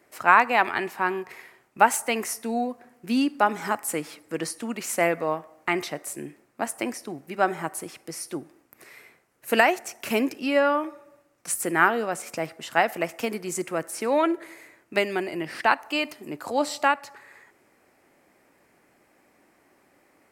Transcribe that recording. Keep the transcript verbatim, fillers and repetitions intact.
Frage am Anfang, was denkst du, wie barmherzig würdest du dich selber einschätzen? Was denkst du, wie barmherzig bist du? Vielleicht kennt ihr das Szenario, was ich gleich beschreibe, vielleicht kennt ihr die Situation, wenn man in eine Stadt geht, in eine Großstadt,